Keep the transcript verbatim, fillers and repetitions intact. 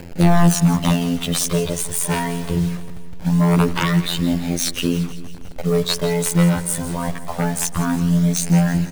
There is no age or state of society, no mode of action in history, to which there is not somewhat corresponding in his life.